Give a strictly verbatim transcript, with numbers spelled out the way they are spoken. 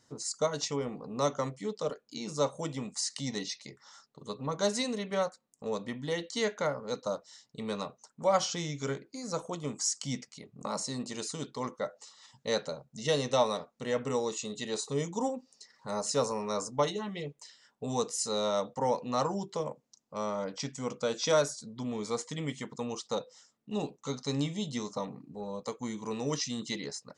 скачиваем на компьютер и заходим в скидочки. Тут вот магазин, ребят, вот библиотека, это именно ваши игры, и заходим в скидки. Нас интересует только это. Я недавно приобрел очень интересную игру, связанная с боями, вот про Наруто, четвертая часть. Думаю застримить ее, потому что ну как-то не видел там такую игру, но очень интересно.